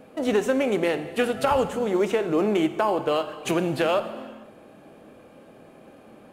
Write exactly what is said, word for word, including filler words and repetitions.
自己的生命里面，就是造出有一些伦理道德准则。